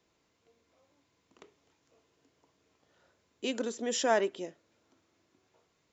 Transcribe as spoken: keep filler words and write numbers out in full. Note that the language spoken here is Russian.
игры смешарики